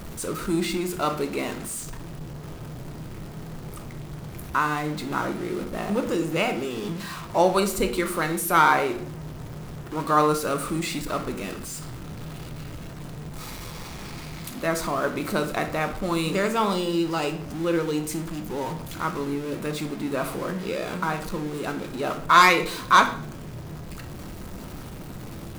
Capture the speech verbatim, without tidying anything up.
of who she's up against. I do not agree with that. What does that mean? Always take your friend's side, regardless of who she's up against. That's hard, because at that point, there's only like literally two people, I believe it, that you would do that for. Yeah, I totally under. Yep, I I